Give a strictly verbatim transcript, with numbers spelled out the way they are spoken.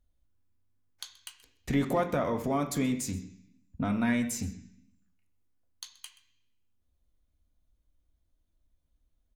three quarter of one twenty na ninety.